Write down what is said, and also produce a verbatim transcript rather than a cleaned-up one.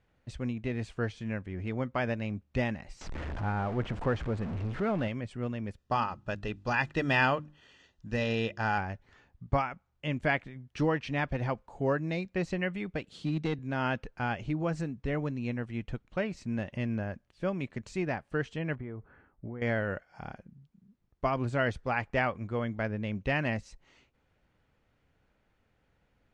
when he did his first interview. He went by the name Dennis, uh, which of course wasn't his real name. His real name is Bob, but they blacked him out. They, uh, Bob, in fact, George Knapp had helped coordinate this interview, but he did not, uh, he wasn't there when the interview took place. In the, in the film, you could see that first interview where uh, Bob Lazar is blacked out and going by the name Dennis.